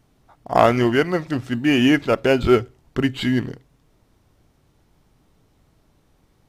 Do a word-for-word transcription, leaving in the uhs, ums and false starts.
А неуверенности в себе есть, опять же, причины.